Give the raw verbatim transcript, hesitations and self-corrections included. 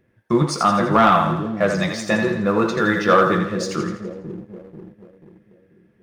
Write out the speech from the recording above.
Boots on the Ground has an extended military jargon history.